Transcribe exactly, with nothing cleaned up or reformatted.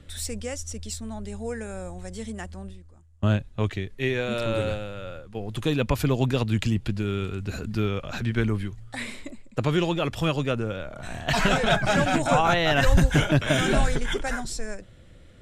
tous ces guests, c'est qu'ils sont dans des rôles, on va dire, inattendus, quoi. Ouais, ok. Et euh, bon, en tout cas, il n'a pas fait le regard du clip de, de, de Habiba I Love You. T'as pas vu le regard, le premier regard de... Ah, ouais, non, non, il n'était pas dans ce...